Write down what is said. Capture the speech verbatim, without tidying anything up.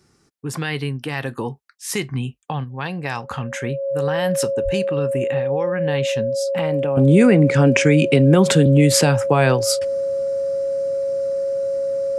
was made in Gadigal, Sydney, on Wangal country, the lands of the people of the Eora Nations, and on Yuin country in Milton, New South Wales.